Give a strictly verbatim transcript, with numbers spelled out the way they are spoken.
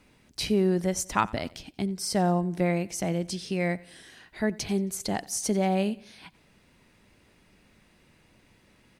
to this topic. And so I'm very excited to hear her ten steps today.